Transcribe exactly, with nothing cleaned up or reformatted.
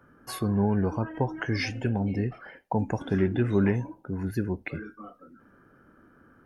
Massonneau, le rapport que j'ai demandé comporte les deux volets que vous évoquez.